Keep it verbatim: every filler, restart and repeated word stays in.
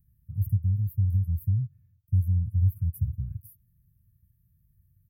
auf die Bilder von Serafin, die sie in ihrer Freizeit malt.